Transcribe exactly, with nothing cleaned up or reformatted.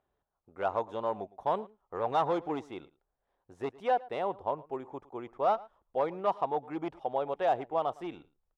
গ্ৰাহকজনৰ মুখখন ৰঙা হৈ পৰিছিল যেতিয়া তেওঁ ধন পৰিশোধ কৰি থোৱা পণ্য সামগ্ৰীবিধ সময়মতে আহি পোৱা নাছিল।